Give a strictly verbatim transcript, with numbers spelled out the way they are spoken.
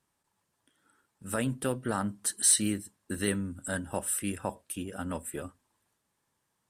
Faint o blant sydd ddim yn hoffi hoci a nofio?